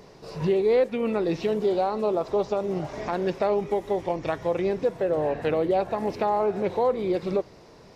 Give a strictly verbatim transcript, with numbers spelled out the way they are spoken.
Llegué, tuve una lesión llegando, las cosas han, han estado un poco contracorriente, pero, pero ya estamos cada vez mejor y eso es lo que